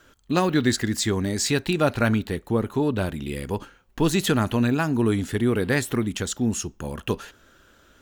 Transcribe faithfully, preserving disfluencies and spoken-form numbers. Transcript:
L'audiodescrizione si attiva tramite Q R code a rilievo posizionato nell'angolo inferiore destro di ciascun supporto.